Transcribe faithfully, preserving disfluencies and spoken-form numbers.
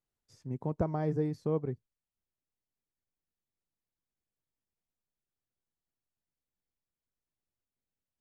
Me conta mais aí sobre.